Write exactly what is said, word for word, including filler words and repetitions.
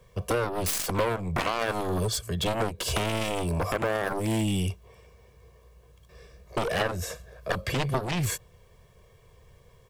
But there was Simone Biles, Regina King, Muhammad Ali. As a people, we've